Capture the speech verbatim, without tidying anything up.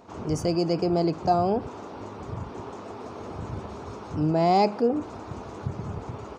जैसे कि देखिए मैं लिखता हूँ मैक